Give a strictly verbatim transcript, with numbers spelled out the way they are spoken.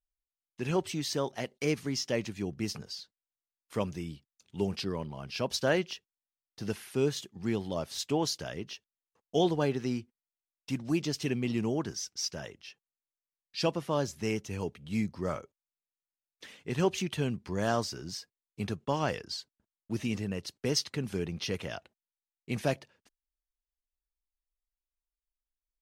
that helps you sell at every stage of your business, from the launch your online shop stage to the first real-life store stage, all the way to the did we just hit a million orders stage. Shopify's there to help you grow. It helps you turn browsers into buyers with the internet's best converting checkout. In fact,